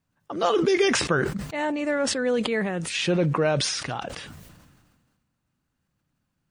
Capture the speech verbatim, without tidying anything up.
I'm not a big expert. Yeah, neither of us are really gearheads. Should have grabbed Scott.